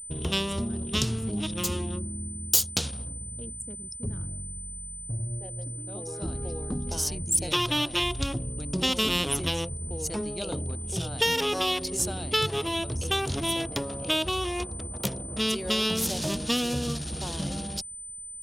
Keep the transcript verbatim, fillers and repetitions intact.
eight seventy-nine. Seven, four, four, five, see the yellow line. When we send the yellow one side, two side, eight, seven, eight, zero, seven, five.